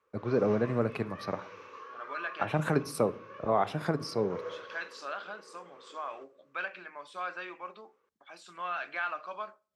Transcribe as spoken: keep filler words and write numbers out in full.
الجزء الاولاني ولا كلمه بصراحه. انا بقول لك يعني عشان خالد الصاوي، اه عشان خالد الصاوي برضه. خالد الصاوي، خالد الصاوي موسوعه، وخد بالك اللي موسوعه زيه برضو، بحس ان هو جه على كبر